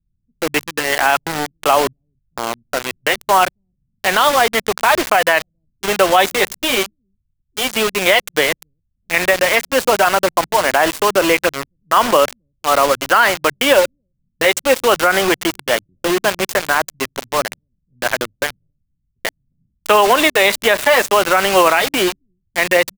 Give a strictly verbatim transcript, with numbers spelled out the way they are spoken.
So this is the Apple Cloud um, Service Benchmark. And now I need to clarify that even the voice A S P is using H-base, and then the H-base was another component. I'll show the later number or our design, but here the H-base was running with T C P I P. So you can mix and match this component in the header frame. Okay. So only the H D F S was running over I D, and the